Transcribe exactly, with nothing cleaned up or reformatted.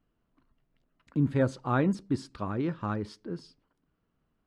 In Vers eins bis drei heißt es: